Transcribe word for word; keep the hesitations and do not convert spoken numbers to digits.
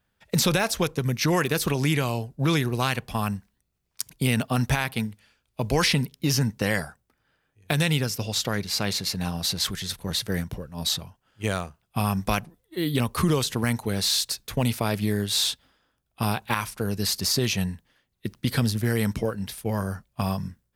And so that's what the majority, that's what Alito really relied upon in unpacking. Abortion isn't there. Yeah. And then he does the whole stare decisis analysis, which is, of course, very important also. Yeah. Um, but, you know, kudos to Rehnquist, twenty-five years uh, after this decision, it becomes very important for um,